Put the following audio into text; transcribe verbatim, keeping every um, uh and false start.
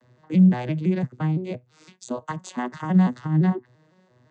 Indirectly रख पाएँगे। सो अच्छा खाना खाना